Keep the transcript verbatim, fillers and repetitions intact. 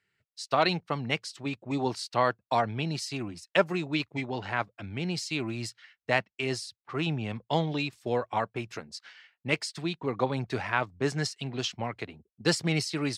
Starting from next week, we will start our mini-series. Every week, we will have a mini-series that is premium only for our patrons. Next week, we're going to have Business English Marketing. This mini-series